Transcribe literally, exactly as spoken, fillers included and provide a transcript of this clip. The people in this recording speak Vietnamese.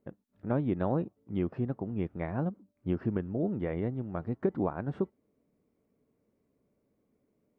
nói gì nói, nhiều khi nó cũng nghiệt ngã lắm. Nhiều khi mình muốn vậy á, nhưng mà cái kết quả nó xuất